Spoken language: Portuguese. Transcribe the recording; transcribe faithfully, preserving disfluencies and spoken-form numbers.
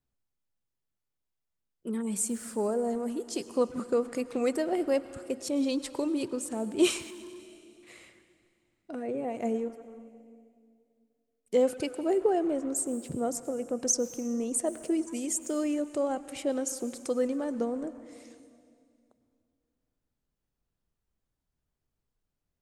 Ai, se for, ela é uma ridícula, porque eu fiquei com muita vergonha porque tinha gente comigo, sabe? Ai, ai, aí eu, eu fiquei com vergonha mesmo, assim. Tipo, nossa, falei com uma pessoa que nem sabe que eu existo e eu tô lá puxando assunto toda animadona.